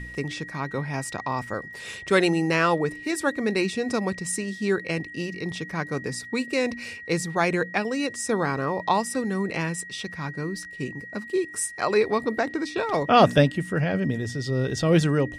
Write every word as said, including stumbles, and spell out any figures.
things Chicago has to offer. Joining me now with his recommendations on what to see, hear, and eat in Chicago this weekend is writer Elliot Serrano, also known as Chicago's King of Geeks. Elliot, welcome back to the show. Oh, thank you for having me. This is a, it's always a real